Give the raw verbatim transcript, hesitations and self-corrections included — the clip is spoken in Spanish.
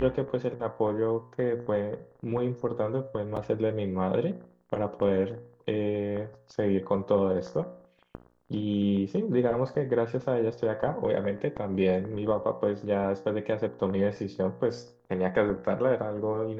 Creo que pues el apoyo que fue muy importante fue más el de mi madre para poder eh, seguir con todo esto. Y sí, digamos que gracias a ella estoy acá. Obviamente también mi papá pues ya después de que aceptó mi decisión pues tenía que aceptarla, era algo